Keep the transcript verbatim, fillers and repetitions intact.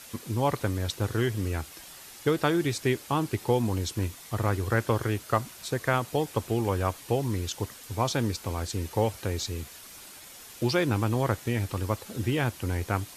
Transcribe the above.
nuorten miesten ryhmiä, joita yhdisti antikommunismi, raju retoriikka sekä polttopullo- ja pommi-iskut vasemmistolaisiin kohteisiin. Usein nämä nuoret miehet olivat viehättyneitä